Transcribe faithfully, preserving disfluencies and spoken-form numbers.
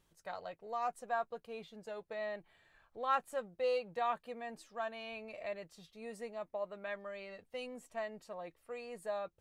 It's got like lots of applications open, lots of big documents running, and it's just using up all the memory. Things tend to like freeze up